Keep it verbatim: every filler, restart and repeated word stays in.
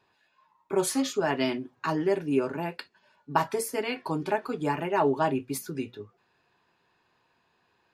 Prozesuaren alderdi horrek batez ere kontrako jarrera ugari piztu ditu.